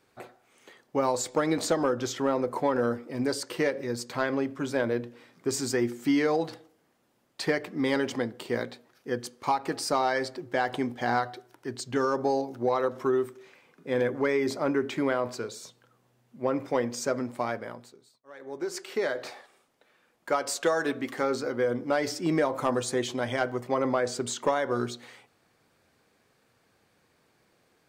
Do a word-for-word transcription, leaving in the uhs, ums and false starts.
Well, spring and summer are just around the corner, and this kit is timely presented. This is a field tick management kit. It's pocket-sized, vacuum-packed, it's durable, waterproof, and it weighs under two ounces, one point seven five ounces. All right, well, this kit got started because of a nice email conversation I had with one of my subscribers.